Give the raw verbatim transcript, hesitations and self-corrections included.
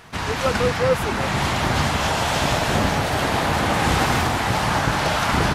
Look like no person.